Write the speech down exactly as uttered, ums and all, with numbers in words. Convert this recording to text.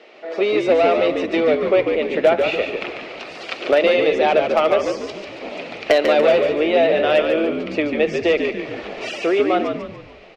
Please allow me to do a quick introduction. My name is Adam Thomas, and my wife Leah and I moved to Mystic three months